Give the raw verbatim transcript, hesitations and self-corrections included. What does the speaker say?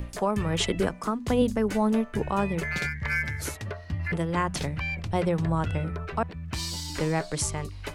former should be accompanied by one or two others, the latter by their mother or they represent